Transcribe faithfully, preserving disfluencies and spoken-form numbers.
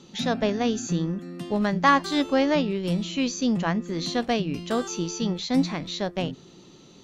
设备类型，我们大致归类于连续性转子设备与周期性生产设备。